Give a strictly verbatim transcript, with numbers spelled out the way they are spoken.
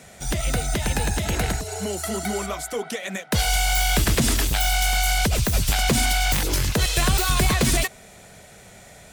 Getting it, getting it, getting it. More food, more love, still getting it.